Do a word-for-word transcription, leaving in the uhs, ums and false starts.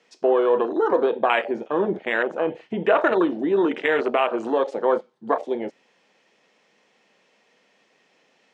spoiled a little bit by his own parents, and he definitely really cares about his looks, like always ruffling his